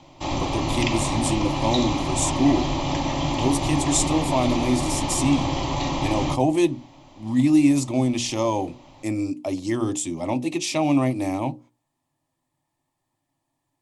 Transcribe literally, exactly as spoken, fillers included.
but their kid was using the phone for school, those kids are still finding ways to succeed. You know, COVID really is going to show in a year or two. I don't think it's showing right now.